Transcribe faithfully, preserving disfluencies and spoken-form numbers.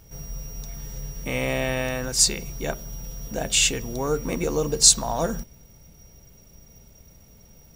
And let's see, yep, that should work. Maybe a little bit smaller.